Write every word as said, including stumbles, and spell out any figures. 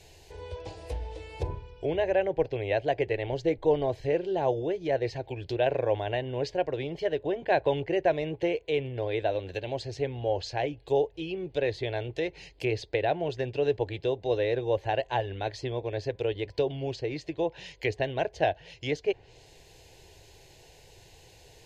Una gran oportunidad la que tenemos de conocer la huella de esa cultura romana en nuestra provincia de Cuenca, concretamente en Noeda, donde tenemos ese mosaico impresionante que esperamos dentro de poquito poder gozar al máximo con ese proyecto museístico que está en marcha. Y es que